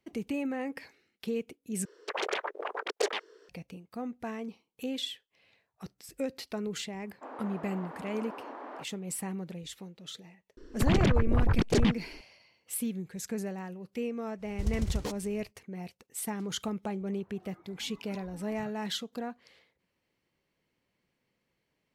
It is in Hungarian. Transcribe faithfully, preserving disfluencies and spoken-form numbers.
Heti témánk két izgalmas marketing kampány, és az öt tanúság, ami bennük rejlik, és amely számodra is fontos lehet. Az ajánlói marketing szívünkhöz közel álló téma, de nem csak azért, mert számos kampányban építettünk sikerrel az ajánlásokra,